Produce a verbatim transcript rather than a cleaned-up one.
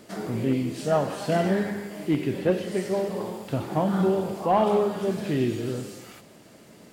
from being self-centered, egotistical, to humble followers of Jesus.